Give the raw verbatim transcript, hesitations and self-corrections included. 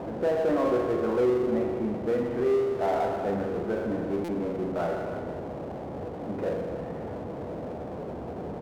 Session orders in the late nineteenth century, uh, Alzheimer's was written in eighteen eighty-five. Okay.